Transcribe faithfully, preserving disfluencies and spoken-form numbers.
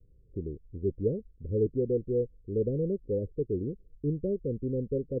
কিন্তু যেতিয়াই ভাৰতীয় দলটোৱে লেবাননক পৰাস্ত কৰি ইণ্টাৰ কণ্টিনেণ্টেল কাপ